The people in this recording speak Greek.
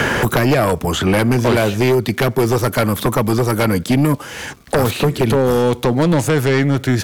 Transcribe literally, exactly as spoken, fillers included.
Κοκαλιά όπως λέμε, όχι. Δηλαδή ότι κάπου εδώ θα κάνω αυτό, κάπου εδώ θα κάνω εκείνο. Όχι, και το, το μόνο βέβαιο είναι ότι